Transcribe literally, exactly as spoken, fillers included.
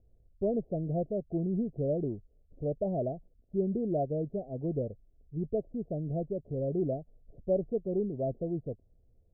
पण संघाचा कोणीही खेळाडू स्वतःला चेंडू लागायच्या अगोदर विपक्षी संघाच्या खेळाडूला स्पर्श करून वाचवू शकतो.